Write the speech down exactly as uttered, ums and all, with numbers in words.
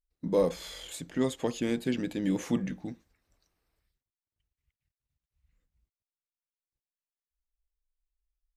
Bah, pff, c'est plus un sport qui m'était, je m'étais mis au foot du coup.